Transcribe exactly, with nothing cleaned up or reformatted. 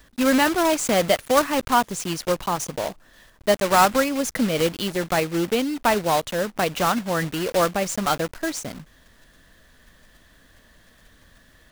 You remember I said that four hypotheses were possible. That the robbery was committed either by Reuben, by Walter, by John Hornby, or by some other person.